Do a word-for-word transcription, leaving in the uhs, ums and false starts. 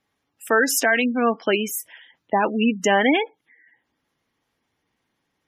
first starting from a place that we've done it,